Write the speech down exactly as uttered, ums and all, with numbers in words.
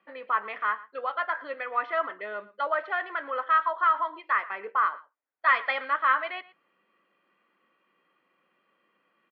รีฟันไหมคะหรือว่าก็จะคืนเป็นวอเชอร์เหมือนเดิมแล้ววอเชอร์นี่มันมูลค่าคร่าวๆห้องที่จ่ายไปหรือเปล่าจ่ายเต็มนะคะไม่ได้